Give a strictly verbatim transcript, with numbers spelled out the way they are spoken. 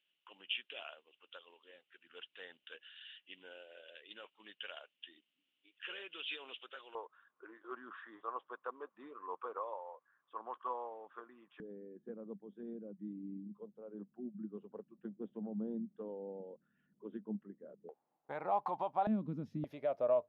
comicità, è uno spettacolo che è anche divertente in, in alcuni tratti. Credo sia uno spettacolo riuscito, non spetta a me dirlo, però sono molto felice sera dopo sera di incontrare il pubblico, soprattutto in questo momento così complicato. Per Rocco Papaleo cosa ha significato, Rocco?